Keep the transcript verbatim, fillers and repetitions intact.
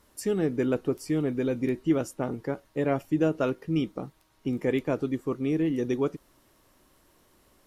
La gestione dell'attuazione della direttiva stanca era affidata al C N I P A, incaricato di fornire gli adeguati